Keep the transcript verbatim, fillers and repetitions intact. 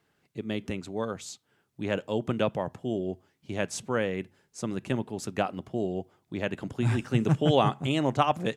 It made things worse. We had opened up our pool. He had sprayed. Some of the chemicals had gotten the pool. We had to completely clean the pool out, and on top of it,